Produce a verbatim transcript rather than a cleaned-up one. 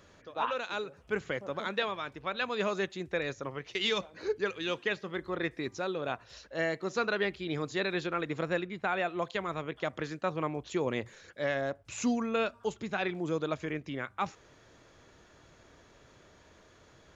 Allora, all perfetto, andiamo avanti, parliamo di cose che ci interessano, perché io gliel'ho chiesto per correttezza. Allora, eh, con Sandra Bianchini, consigliere regionale di Fratelli d'Italia, l'ho chiamata perché ha presentato una mozione eh, sul ospitare il Museo della Fiorentina. Ha